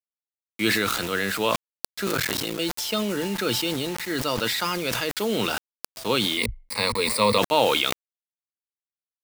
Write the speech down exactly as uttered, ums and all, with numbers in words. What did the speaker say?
于是很多人说，这是因为羌人这些年制造的杀虐太重了，所以才会遭到报应。